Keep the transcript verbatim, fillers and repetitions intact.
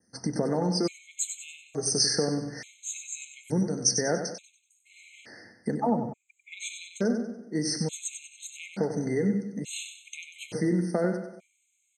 Die Balance, das ist schon wundernswert. Genau. Ich muss einkaufen gehen. Ich auf jeden Fall